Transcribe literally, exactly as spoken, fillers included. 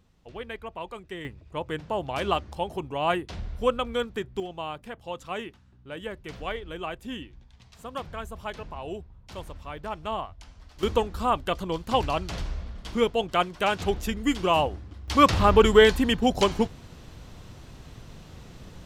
เอาไว้ในกระเป๋ากางเกงเพราะเป็นเป้าหมายหลักของคนร้ายควรนำเงินติดตัวมาแค่พอใช้และแยกเก็บไว้หลายๆที่สำหรับการสะพายกระเป๋าต้องสะพายด้านหน้าหรือตรงข้ามกับถนนเท่านั้นเพื่อป้องกันการฉกชิงวิ่งราวเมื่อผ่านบริเวณที่มีผู้คนพลุก